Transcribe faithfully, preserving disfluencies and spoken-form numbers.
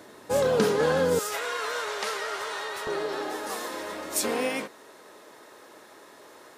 Take